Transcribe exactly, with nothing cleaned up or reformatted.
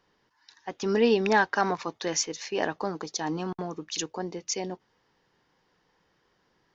Ati “Muri iyi myaka amafoto ya selfie arakunzwe cyane mu rubyiruko ndetse no